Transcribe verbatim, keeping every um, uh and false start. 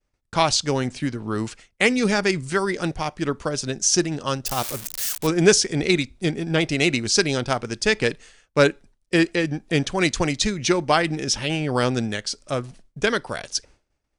costs going through the roof, and you have a very unpopular president sitting on top of, well, in this, in eighty, in, in nineteen eighty, he was sitting on top of the ticket, but in, in twenty twenty-two, Joe Biden is hanging around the necks of Democrats.